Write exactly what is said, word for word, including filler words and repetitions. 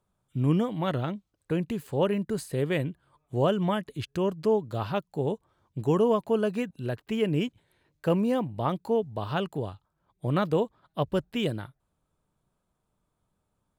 ᱱᱩᱱᱟᱹᱜ ᱢᱟᱨᱟᱝ twenty four into seven Walmart store ᱫᱚ ᱜᱟᱦᱟᱠ ᱠᱚ ᱜᱚᱲᱚ ᱟᱠᱚ ᱞᱟᱹᱜᱤᱫ ᱞᱟᱹᱠᱛᱤᱭᱟᱱᱤᱡ ᱠᱟᱹᱢᱤᱭᱟᱹ ᱵᱟᱝ ᱠᱚ ᱵᱟᱦᱟᱞ ᱠᱚᱣᱟ ᱚᱱᱟ ᱫᱚ ᱟᱯᱚᱛᱛᱤᱼᱟᱱᱟᱜ ᱾